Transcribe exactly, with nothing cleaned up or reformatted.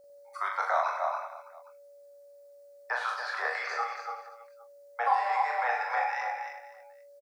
Følg dig gammel. Jeg synes, det sker hele tiden. Men det er ikke, men, men